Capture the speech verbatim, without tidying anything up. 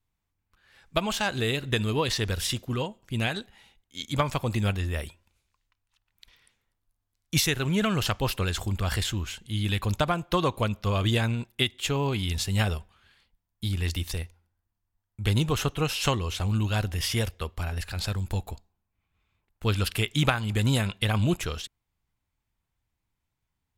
Vamos a leer de nuevo ese versículo final y vamos a continuar desde ahí. Y se reunieron los apóstoles junto a Jesús y le contaban todo cuanto habían hecho y enseñado. Y les dice: «Venid vosotros solos a un lugar desierto para descansar un poco». Pues los que iban y venían eran muchos.